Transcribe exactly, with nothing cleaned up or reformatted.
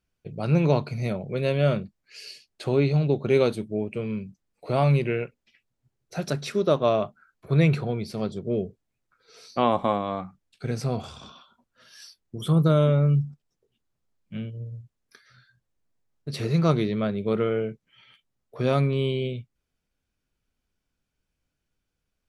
맞는 것 같긴 해요. 왜냐면 저희 형도 그래가지고 좀 고양이를 살짝 키우다가 보낸 경험이 있어가지고 아하. 그래서 우선은 음, 제 생각이지만 이거를 고양이